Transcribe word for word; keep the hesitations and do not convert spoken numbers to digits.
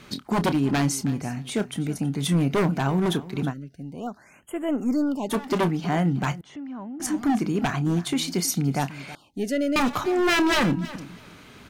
구들이 많습니다. 취업준비생들 중에도 나홀로족들이 많을 텐데요. 최근 이른 가족들을 위한 맞춤형 상품들이 많이 출시됐습니다. 예전에는 컵라면